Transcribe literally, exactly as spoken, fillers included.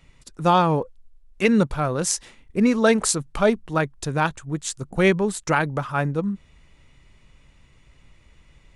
thou, in the palace, any lengths of pipe like to that which the Quabos drag behind them?